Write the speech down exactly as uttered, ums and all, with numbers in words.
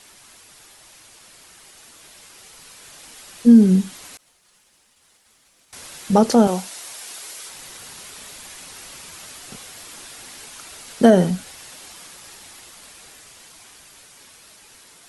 음, 맞아요. 네.